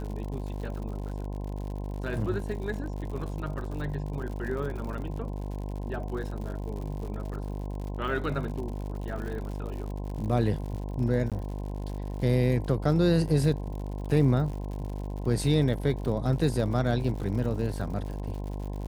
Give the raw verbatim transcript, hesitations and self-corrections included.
me dijo un psiquiatra en una ocasión. O sea, después de seis meses que conoces una persona que es como el periodo de enamoramiento, ya puedes andar con, con una persona. Pero a ver, cuéntame tú, porque ya hablé demasiado yo. Vale, bueno. Eh, tocando ese tema, pues sí, en efecto, antes de amar a alguien, primero debes amarte a ti.